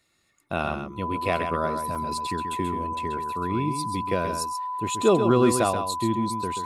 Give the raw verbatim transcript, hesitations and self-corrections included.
Um, you know, we categorize them as tier two and tier threes because they're still really solid students. They're